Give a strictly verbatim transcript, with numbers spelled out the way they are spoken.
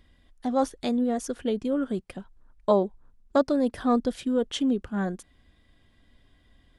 I was envious of Lady Ulrika. Oh, not on account of you or Jimmy Brand.